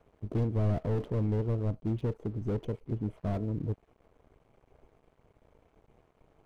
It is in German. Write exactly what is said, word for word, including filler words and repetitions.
Zudem war er Autor mehrerer Bücher zu gesellschaftlichen Fragen und